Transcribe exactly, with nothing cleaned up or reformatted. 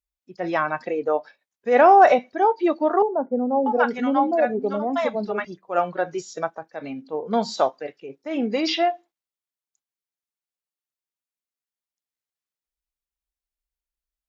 italiana, credo. Però è proprio con Roma che non ho un Roma gran- che non non ho ho un mai gran- avuto, ma non ho mai neanche quando avuto ero mai piccola, un grandissimo attaccamento. Non so perché. Te invece?